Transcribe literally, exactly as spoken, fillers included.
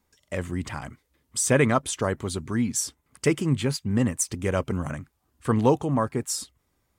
every time. Setting up Stripe was a breeze, taking just minutes to get up and running. From local markets